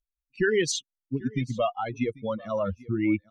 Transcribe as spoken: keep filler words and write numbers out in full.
Curious what you think about I G F one L R three